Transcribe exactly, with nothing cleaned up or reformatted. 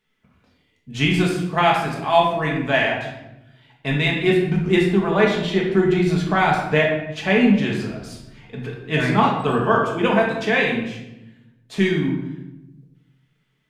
Jesus Christ is offering that. And then it's, it's the relationship through Jesus Christ that changes us. It's not the reverse. We don't have to change to